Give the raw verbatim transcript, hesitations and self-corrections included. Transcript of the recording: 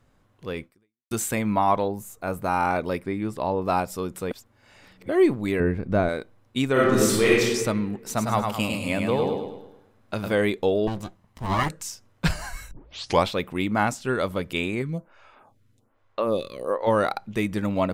like the same models as that. Like they used all of that, so it's like very weird that either the Switch some somehow can't handle a very old port slash like remaster of a game, uh, or, or they didn't want to